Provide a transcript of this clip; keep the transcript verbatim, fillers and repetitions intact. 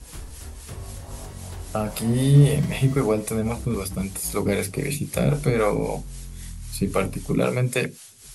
Aquí en México igual tenemos pues bastantes lugares que visitar, pero sí particularmente.